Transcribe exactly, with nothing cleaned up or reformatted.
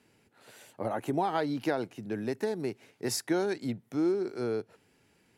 voilà, qui est moins radical qu'il ne l'était, mais est-ce qu'il peut... Euh,